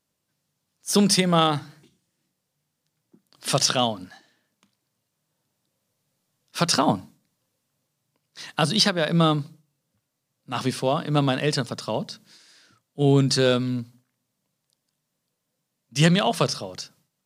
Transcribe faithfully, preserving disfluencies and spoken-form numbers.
zum Thema Vertrauen. Vertrauen. Also ich habe ja immer, nach wie vor, immer meinen Eltern vertraut. Und ähm, die haben mir auch vertraut.